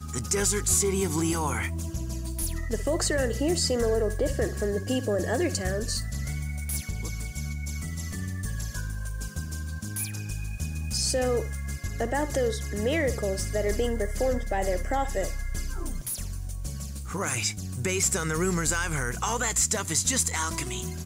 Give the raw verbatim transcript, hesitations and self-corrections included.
The desert city of Lior. The folks around here seem a little different from the people in other towns. So, about those miracles that are being performed by their prophet. Right. Based on the rumors I've heard, all that stuff is just alchemy.